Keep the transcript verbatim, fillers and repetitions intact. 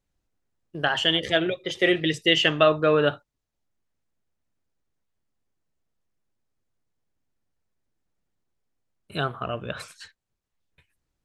ده عشان يخلوك تشتري البلاي ستيشن بقى والجو ده. يا نهار ابيض.